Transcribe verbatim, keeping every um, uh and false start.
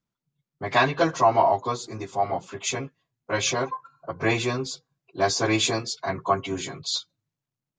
Mechanical trauma occurs in the form of friction, pressure, abrasions, lacerations, and contusions.